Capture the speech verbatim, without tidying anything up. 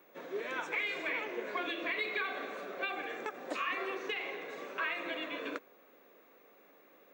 Yeah. Anyway, for Lieutenant Governor, Governor, I will say, I am going to do the